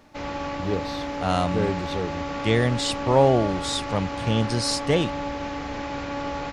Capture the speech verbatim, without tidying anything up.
Yes, um, very deserving. Darren Sproles from Kansas State.